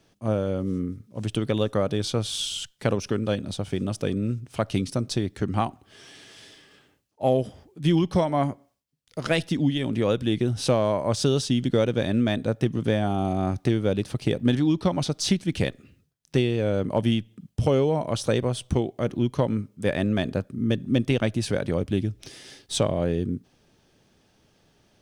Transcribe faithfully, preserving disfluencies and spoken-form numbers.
Øhm, og hvis du ikke allerede gør det, så kan du skynde dig ind og så finde os derinde fra Kingston til København. Og vi udkommer rigtig ujævnt i øjeblikket, så at sidde og sige, at vi gør det hver anden mandag, det vil være, det vil være lidt forkert. Men vi udkommer så tit vi kan. Det, øh, og vi prøver at stræbe os på at udkomme hver anden mandag, men, men det er rigtig svært i øjeblikket. Så... Øh,